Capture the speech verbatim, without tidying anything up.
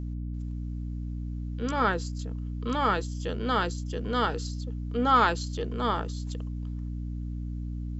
Настя, Настя, Настя, Настя, Настя, Настя.